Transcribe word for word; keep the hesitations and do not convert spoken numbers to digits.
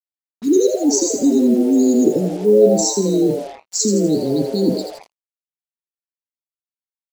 I think it's even really, really sweet scenery, and I think